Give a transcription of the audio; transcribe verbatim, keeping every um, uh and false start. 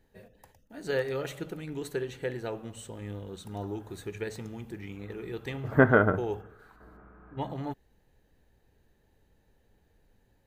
Mas é, eu acho que eu também gostaria de realizar alguns sonhos malucos se eu tivesse muito dinheiro. Eu tenho, pô, uma, uma